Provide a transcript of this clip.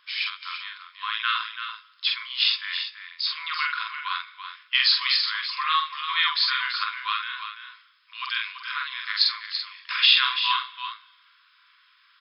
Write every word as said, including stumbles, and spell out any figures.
너희나 지금 이 시대에 성령을 간구하는 예수 그리스도의 놀라운 구원의 역사를 간구하는 모든 하나님의 백성들이 다시 한번